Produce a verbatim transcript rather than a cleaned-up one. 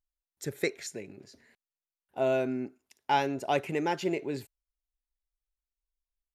to fix things. Um, and I can imagine it was